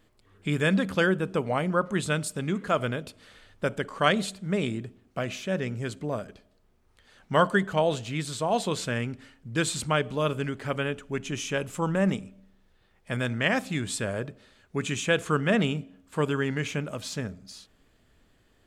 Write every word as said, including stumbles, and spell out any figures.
He then declared that the wine represents the new covenant that the Christ made by shedding his blood. Mark recalls Jesus also saying, "This is my blood of the new covenant, which is shed for many." And then Matthew said, "Which is shed for many for the remission of sins."